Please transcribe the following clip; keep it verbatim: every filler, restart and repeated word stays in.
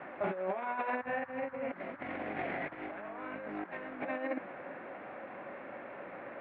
Otherwise, I wanna spend